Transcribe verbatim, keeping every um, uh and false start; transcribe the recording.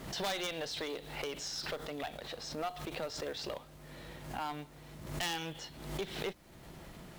That's why the industry hates scripting languages, not because they're slow. Um, and if, if